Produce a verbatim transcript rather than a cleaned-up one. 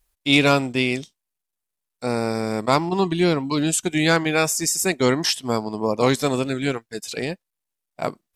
İran değil. Ee, ben bunu biliyorum. Bu UNESCO Dünya Mirası listesine görmüştüm ben bunu bu arada. O yüzden adını biliyorum Petra'yı. Ya,